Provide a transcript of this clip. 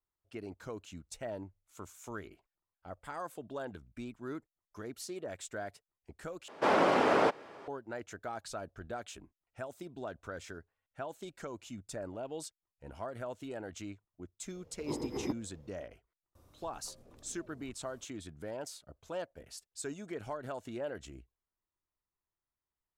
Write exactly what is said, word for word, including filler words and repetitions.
getting C O Q ten for free. Our powerful blend of beetroot, grapeseed extract, and C O Q support nitric oxide production, healthy blood pressure, healthy C O Q ten levels, and heart-healthy energy with two tasty chews a day. Plus, Super Beets Heart Chews Advance are plant-based, so you get heart-healthy energy